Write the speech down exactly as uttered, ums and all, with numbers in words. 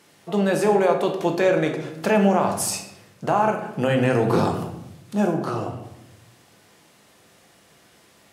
Dumnezeului Atotputernic, tremurați, dar noi ne rugăm, ne rugăm.